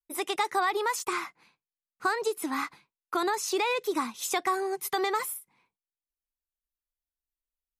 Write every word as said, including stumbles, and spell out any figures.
日付が変わりました。本日はこの白雪が秘書官を務めます。